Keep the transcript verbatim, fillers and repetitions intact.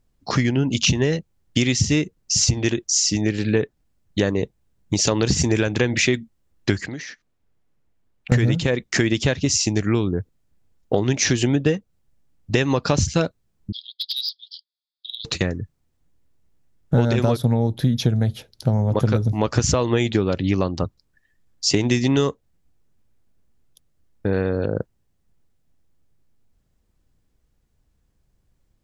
kuyunun içine birisi sinir sinirli, yani insanları sinirlendiren bir şey dökmüş. Hı hı. Köydeki her, köydeki herkes sinirli oluyor. Onun çözümü de dev makasla yani. O Ha, dev daha mak- sonra o otu içirmek. Tamam, maka- hatırladım. makası almaya gidiyorlar yılandan. Senin dediğin o e,